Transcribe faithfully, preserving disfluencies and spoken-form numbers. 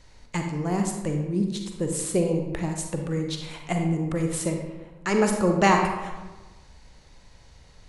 At last they reached the Seine, past the bridge, and then Braith said, "I must go back."